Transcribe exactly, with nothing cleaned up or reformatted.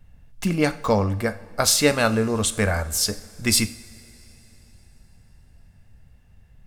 ti li accolga assieme alle loro speranze, desideri